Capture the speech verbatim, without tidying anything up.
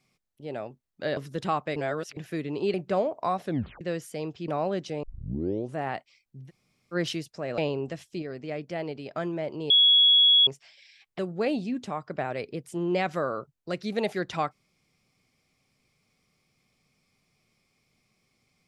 you know, of the topic, food and eating, don't often those same people acknowledging that the issues play like the fear, the identity, unmet needs. The way you talk about it, it's never like, even if you're talking